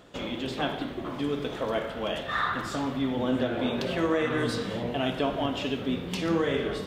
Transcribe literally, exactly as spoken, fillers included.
You just have to do it the correct way. And some of you will end up being curators, and I don't want you to be curators.